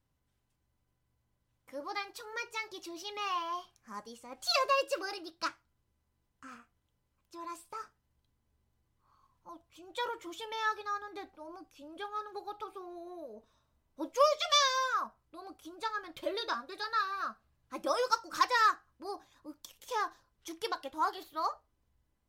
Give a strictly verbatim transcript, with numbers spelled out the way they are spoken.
그보단 총 맞지 않게 조심해. 어디서 튀어나올지 모르니까. 아, 쫄았어? 어, 진짜로 조심해야 하긴 하는데 너무 긴장하는 것 같아서. 어, 쫄지 마! 너무 긴장하면 될 일도 안 되잖아. 아, 여유 갖고 가자. 뭐, 키키야 죽기밖에 더 하겠어?